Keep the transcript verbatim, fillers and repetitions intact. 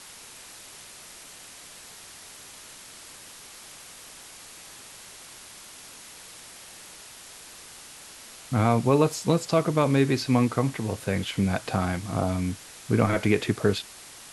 Uh, well, let's let's talk about maybe some uncomfortable things from that time. Um, we don't have to get too personal.